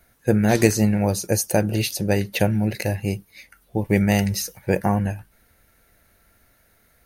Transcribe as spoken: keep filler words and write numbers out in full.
The magazine was established by John Mulcahy, who remains the owner.